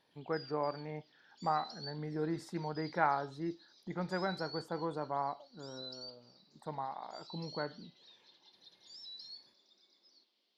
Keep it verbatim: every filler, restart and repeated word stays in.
cinque giorni, ma nel migliorissimo dei casi, di conseguenza questa cosa va, eh, insomma, comunque